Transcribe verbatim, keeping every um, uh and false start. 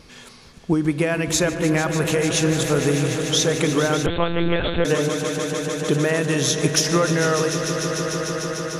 We began accepting applications for the second round of funding yesterday. Demand is extraordinarily